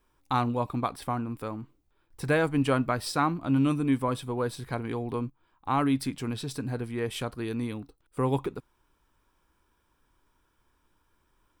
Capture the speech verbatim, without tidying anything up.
and welcome back to Found on Film. Today I've been joined by Sam and another new voice of Oasis Academy Oldham, R E teacher and assistant head of year Shadley O'Neill, for a look at the